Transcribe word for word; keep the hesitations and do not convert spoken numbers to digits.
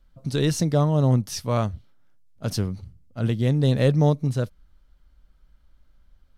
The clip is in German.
zu essen gegangen und es war also eine Legende in Edmonton.